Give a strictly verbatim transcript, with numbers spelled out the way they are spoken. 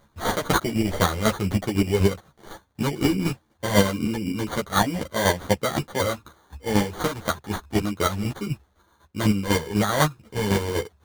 forskellige sager, som vi kan vælge her. Nu egentlig, øh, men, men for drenge og for børn, tror jeg, øh, så er det faktisk det, man gør hele tiden. Man øh, laver øh,